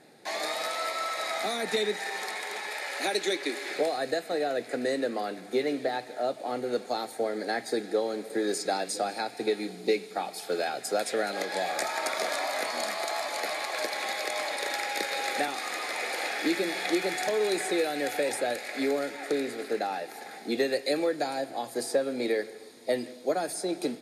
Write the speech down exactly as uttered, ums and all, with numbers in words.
All right, David. How did Drake do? Well, I definitely got to commend him on getting back up onto the platform and actually going through this dive, so I have to give you big props for that. So that's a round of applause. Now, you can, you can totally see it on your face that you weren't pleased with the dive. You did an inward dive off the seven meter, and what I've seen can